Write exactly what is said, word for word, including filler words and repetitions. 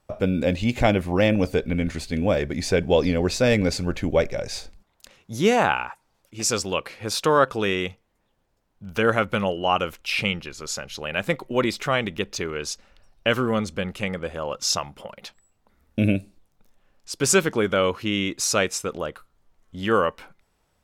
And, and he kind of ran with it in an interesting way. But you said, well, you know, we're saying this and we're two white guys. Yeah. He says, look, historically, there have been a lot of changes, essentially. And I think what he's trying to get to is everyone's been king of the hill at some point. Mm-hmm. Specifically, though, he cites that, like, Europe